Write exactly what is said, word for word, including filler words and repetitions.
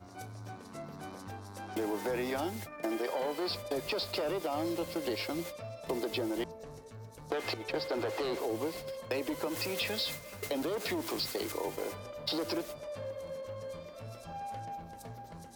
They were very young, and they always uh, just carried on the tradition from the generation. They're teachers, and they take over. They become teachers, and their pupils take over. So the